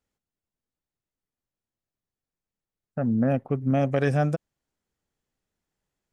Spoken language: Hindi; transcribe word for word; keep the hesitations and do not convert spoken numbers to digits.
अब मैं खुद मैं परेशान था।